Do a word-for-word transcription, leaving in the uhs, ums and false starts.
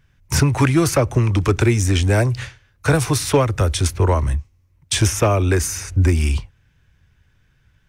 Sunt curios acum, după treizeci de ani, care a fost soarta acestor oameni? Ce s-a ales de ei?